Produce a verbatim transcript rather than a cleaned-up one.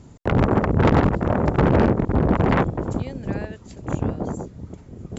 мне нравится джаз